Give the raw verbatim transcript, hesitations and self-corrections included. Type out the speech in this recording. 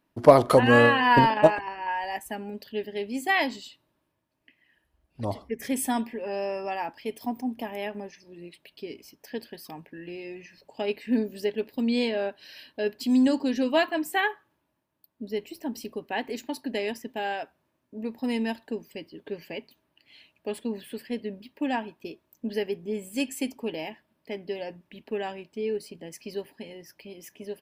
On parle comme... euh, Ah, là, ça montre le vrai visage. Non. C'est très simple. Euh, voilà, après trente ans de carrière, moi je vais vous expliquer. C'est très très simple. Les, je croyais que vous êtes le premier euh, euh, petit minot que je vois comme ça. Vous êtes juste un psychopathe. Et je pense que d'ailleurs, c'est pas le premier meurtre que vous faites, que vous faites. Je pense que vous souffrez de bipolarité. Vous avez des excès de colère. Peut-être de la bipolarité aussi, de la schizophrénie,